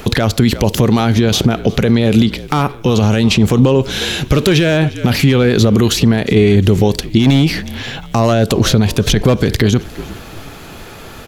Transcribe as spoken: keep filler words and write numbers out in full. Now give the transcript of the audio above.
podcastových platformách, že jsme o Premier League a o zahraničním fotbalu, protože na chvíli zabrousíme i do vod jiných, ale to už se nechte překvapit. Každopádně